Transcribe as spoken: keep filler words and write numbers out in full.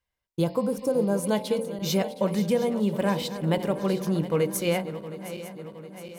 Jako by chtěli naznačit, že oddělení vražd metropolitní policie